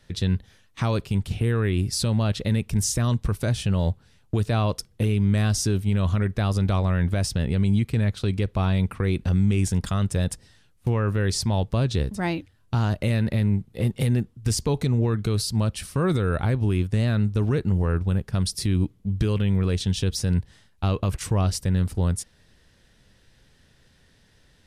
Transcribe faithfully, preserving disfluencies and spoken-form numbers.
and how it can carry so much, and it can sound professional without a massive, you know, one hundred thousand dollars investment. I mean, you can actually get by and create amazing content for a very small budget. Right. Uh, and, and, and, and it, the spoken word goes much further, I believe, than the written word when it comes to building relationships and uh, of trust and influence.